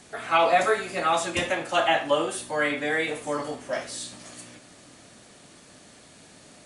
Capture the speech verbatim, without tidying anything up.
However, you can also get them cut at Lowe's for a very affordable price.